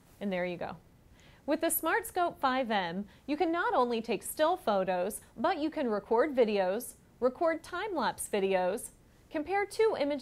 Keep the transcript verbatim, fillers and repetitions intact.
And there you go. With the SmartScope five M, you can not only take still photos, but you can record videos, record time-lapse videos, compare two images